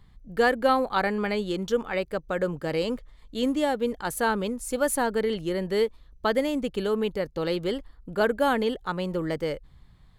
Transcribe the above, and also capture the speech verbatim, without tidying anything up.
கர்காவ் அரண்மனை என்றும் அழைக்கப்படும் கரேங், இந்தியாவின் அசாமின் சிவசாகரில் இருந்து பதினைந்து கிலோமீட்டர் தொலைவில் கர்கானில் அமைந்துள்ளது.